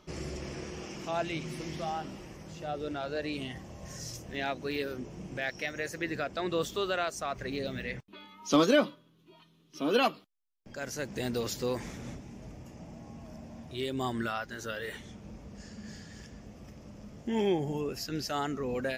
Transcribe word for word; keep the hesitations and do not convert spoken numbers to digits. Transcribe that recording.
खाली सुनसान शाज़ो नाज़र ही हैं। मैं आपको ये बैक कैमरे से भी दिखाता हूँ दोस्तों, ज़रा साथ रहिएगा मेरे। समझ रहे हो समझ रहे हो कर सकते हैं दोस्तों, ये मामलात हैं सारे। ओह सुनसान रोड है,